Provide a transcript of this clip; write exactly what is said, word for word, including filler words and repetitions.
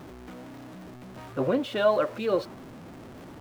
The wind chill or feels